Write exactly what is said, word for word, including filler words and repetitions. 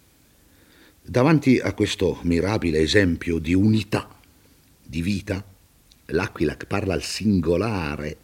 Davanti a questo mirabile esempio di unità di vita, l'Aquila, che parla al singolare